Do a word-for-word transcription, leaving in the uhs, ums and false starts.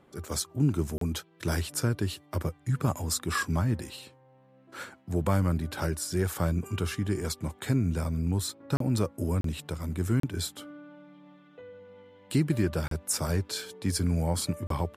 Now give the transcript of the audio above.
etwas ungewohnt, gleichzeitig aber überaus geschmeidig. Wobei man die teils sehr feinen Unterschiede erst noch kennenlernen muss, da unser Ohr nicht daran gewöhnt ist. Gebe dir daher Zeit, diese Nuancen überhaupt